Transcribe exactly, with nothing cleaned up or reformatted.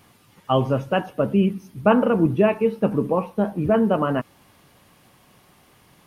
Els estats petits van rebutjar aquesta proposta i van demanar